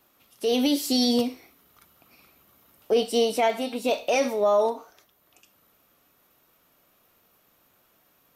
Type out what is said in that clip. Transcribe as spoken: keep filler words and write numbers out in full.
J V C， 位置小这个是 Evo。